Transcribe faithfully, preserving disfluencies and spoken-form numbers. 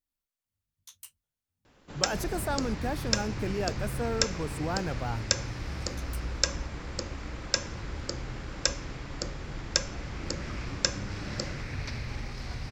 Ba a cika samun tashin hankali a ƙasar Botswana ba.